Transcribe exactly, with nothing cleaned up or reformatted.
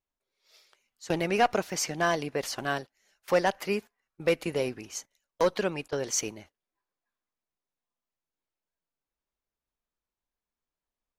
Su enemiga profesional y personal fue la actriz Bette Davis, otro mito del cine.